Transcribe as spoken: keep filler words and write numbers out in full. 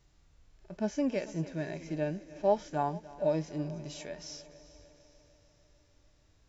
A person gets into an accident, falls down, or is in distress.